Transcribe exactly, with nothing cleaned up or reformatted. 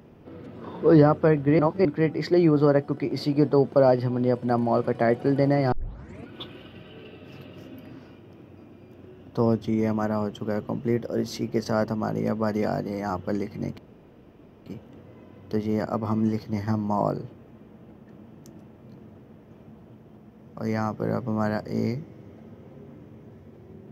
तो यहाँ पर ग्रे क्रेट इसलिए यूज़ हो रहा है क्योंकि इसी के तो ऊपर आज हमने अपना मॉल का टाइटल देना है। यहाँ तो जी ये हमारा हो चुका है कंप्लीट और इसी के साथ हमारी अब बारी आ रही है यहाँ पर लिखने की। तो ये अब हम लिखने हैं मॉल और यहाँ पर अब हमारा ए